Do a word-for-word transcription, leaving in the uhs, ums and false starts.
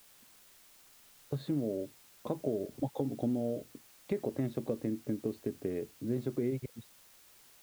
私も過去、まあ、この、この結構転職は転々としてて、前職営業